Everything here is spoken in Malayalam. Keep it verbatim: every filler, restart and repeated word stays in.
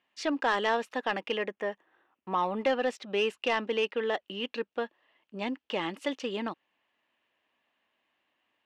മോശം കാലാവസ്ഥ കണക്കിലെടുത്ത് മൗണ്ട് എവറസ്റ്റ് ബേസ് ക്യാമ്പിലേക്കുള്ള ഈ ട്രിപ്പ് ഞാൻ ക്യാൻസൽ ചെയ്യണോ?